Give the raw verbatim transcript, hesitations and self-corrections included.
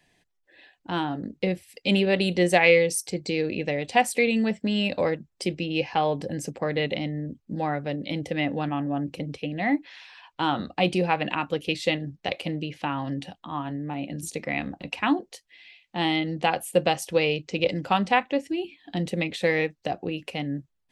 Um, if anybody desires to do either a test reading with me or to be held and supported in more of an intimate one-on-one container, um, I do have an application that can be found on my Instagram account. And that's the best way to get in contact with me and to make sure that we can